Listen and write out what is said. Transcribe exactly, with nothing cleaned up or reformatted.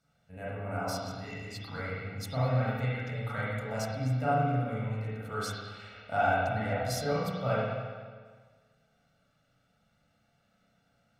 and everyone else is, is great. It's probably my favorite thing Craig Gillespie's done, even though he only did the first uh, three episodes, but